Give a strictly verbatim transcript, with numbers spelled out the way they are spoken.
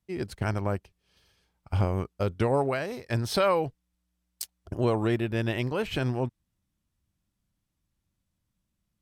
It's kind of like uh, a doorway. And so we'll read it in English and we'll